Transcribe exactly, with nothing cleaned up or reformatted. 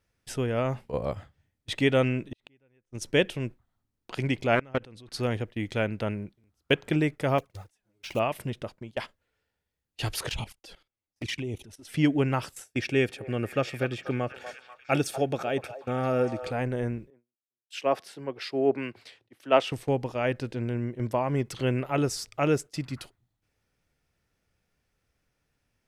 Ich so, ja. Boah. Ich gehe dann, ich gehe dann jetzt ins Bett und bringe die Kleine halt dann sozusagen, ich habe die Kleine dann ins Bett gelegt gehabt, dann hat sie geschlafen. Ich dachte mir, ja, ich hab's geschafft. Sie schläft. Es ist vier Uhr nachts, sie schläft. Ich habe noch eine Flasche fertig gemacht, alles vorbereitet. Na, die Kleine in, ins Schlafzimmer geschoben, die Flasche vorbereitet, in dem, im Warmi drin, alles, alles zieht die